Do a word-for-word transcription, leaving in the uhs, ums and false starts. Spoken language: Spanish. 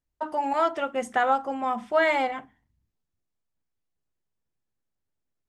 con otro que estaba como afuera